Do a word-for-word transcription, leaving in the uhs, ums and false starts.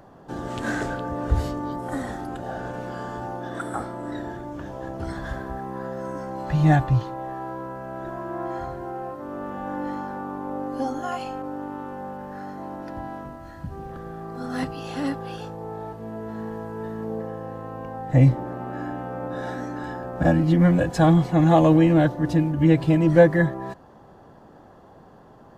Be happy. Will I? Will I be happy? Hey. Maddie, do you remember that time on Halloween when I pretended to be a candy beggar?